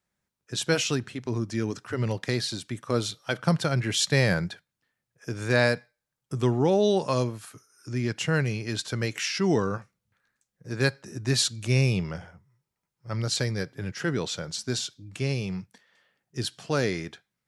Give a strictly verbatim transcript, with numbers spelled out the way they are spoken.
especially people who deal with criminal cases, because I've come to understand that the role of the attorney is to make sure that this game, I'm not saying that in a trivial sense, this game is played